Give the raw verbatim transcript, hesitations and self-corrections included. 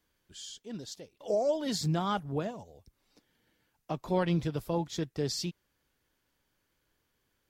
in the state. All is not well, according to the folks at uh, C.